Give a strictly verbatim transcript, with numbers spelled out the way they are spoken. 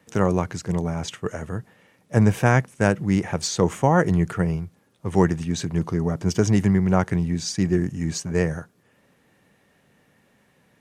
that our luck is going to last forever. And the fact that we have so far in Ukraine avoided the use of nuclear weapons doesn't even mean we're not going to use, see their use there.